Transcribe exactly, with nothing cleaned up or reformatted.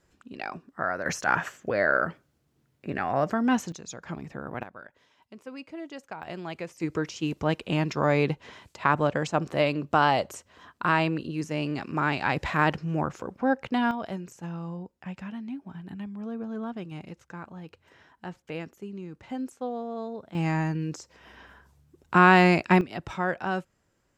you know, our other stuff where, you know, all of our messages are coming through or whatever. And so we could have just gotten like a super cheap like Android tablet or something, but I'm using my iPad more for work now. And so I got a new one and I'm really, really loving it. It's got like a fancy new pencil, and I, I'm a part of